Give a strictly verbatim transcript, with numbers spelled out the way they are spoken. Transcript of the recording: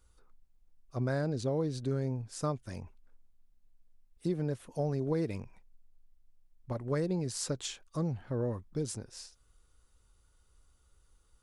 A man is always doing something, even if only waiting. But waiting is such unheroic business.